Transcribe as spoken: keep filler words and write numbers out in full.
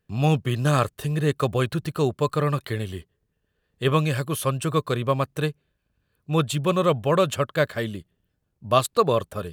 ମୁଁ ବିନା ଆର୍ଥିଂରେ ଏକ ବୈଦ୍ୟୁତିକ ଉପକରଣ କିଣିଲି, ଏବଂ ଏହାକୁ ସଂଯୋଗ କରିବା ମାତ୍ରେ ମୋ ଜୀବନର ବଡ଼ ଝଟ୍‌କା ଖାଇଲି, ବାସ୍ତବ ଅର୍ଥରେ।